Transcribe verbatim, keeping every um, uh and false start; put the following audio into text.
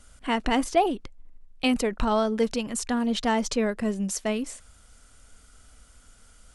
Half past eight, answered Paula, lifting astonished eyes to her cousin's face.